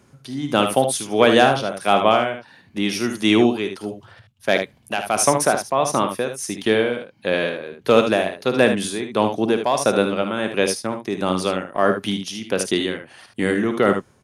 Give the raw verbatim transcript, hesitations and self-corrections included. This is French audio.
puis dans le fond, tu voyages à travers des jeux vidéo rétro. Fait que la façon que ça se passe, en fait, c'est que euh, tu as de la, t'as de la musique. Donc, au départ, ça donne vraiment l'impression que tu es dans un R P G parce qu'il y a, il y a un look un